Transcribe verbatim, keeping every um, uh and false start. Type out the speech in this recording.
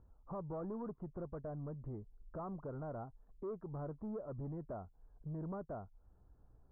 हा बॉलिवूड चित्रपटांमध्ये काम करणारा एक भारतीय अभिनेता, निर्माता